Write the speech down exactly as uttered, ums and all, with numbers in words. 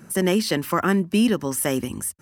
Destination for unbeatable savings.